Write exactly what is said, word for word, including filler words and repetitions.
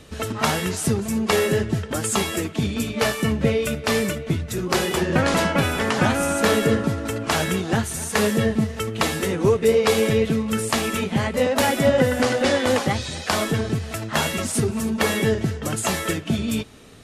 හරි සුන්දර මසිත ගීයක් වෙයි පෙම් පිටුවල රස්සන හරි ලස්සන කෙලෙ ඔබේ රුසිරි හැඩ වැඩ දැක්කම හරි සුන්දර මසිත ගී